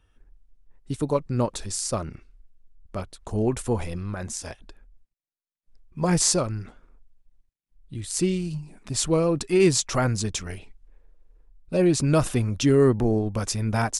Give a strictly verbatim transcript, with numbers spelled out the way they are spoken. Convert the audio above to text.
He forgot not his son, but called for him and said, "My son, you see, this world is transitory. There is nothing durable but in that